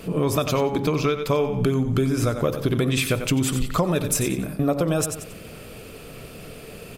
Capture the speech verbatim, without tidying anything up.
oznaczałoby to, że to byłby zakład, który będzie świadczył usługi komercyjne. Natomiast